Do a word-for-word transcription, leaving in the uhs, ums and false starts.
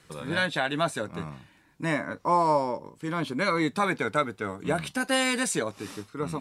フィナンシェありますよって。うんねえ、ああ、フィナンシェね、食べてよ食べてよ、うん、焼きたてですよって言って、福田さん、